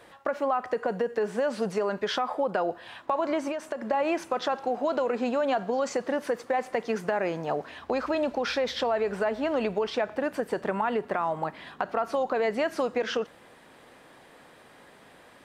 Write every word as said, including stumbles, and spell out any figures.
Профілактыка дэ тэ зэ з удзелам пешаходаў. Паводле звестак ДАІ, з пачатку года ў рэгіёне адбылося трыццаць пяць такіх здарэнняў. У іх выніку шэсць чалавек загінулі, больш як трыццаць атрымалі траўмы. Адпрацоўка вядзецца ў першую